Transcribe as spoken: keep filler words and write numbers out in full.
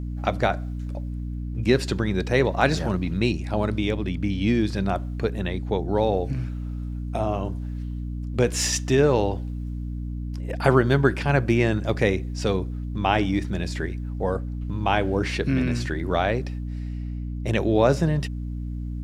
I've got gifts to bring to the table. I just yeah. want to be me. I want to be able to be used and not put in a quote role. Mm-hmm. Um, but still, I remember kind of being, okay, so my youth ministry or my worship mm. ministry, right? And it wasn't until